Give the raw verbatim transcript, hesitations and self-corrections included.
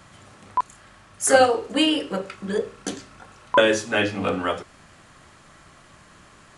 So we... nineteen eleven around